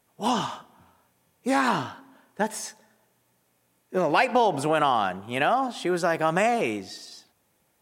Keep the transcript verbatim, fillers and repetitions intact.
Whoa, yeah, that's, you know, light bulbs went on, you know? She was like amazed.